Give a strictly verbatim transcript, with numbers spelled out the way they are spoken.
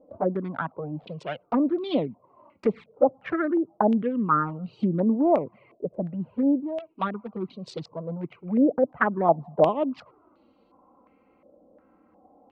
targeting operations are engineered to structurally undermine human will. It's a behavior modification system in which we are Pavlov's dogs